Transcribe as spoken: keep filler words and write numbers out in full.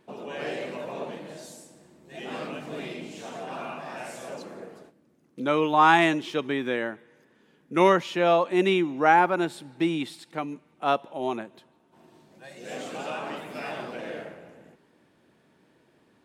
The way of holiness, the unclean shall not pass over it. No lion shall be there, nor shall any ravenous beast come up on it. They shall not be found there.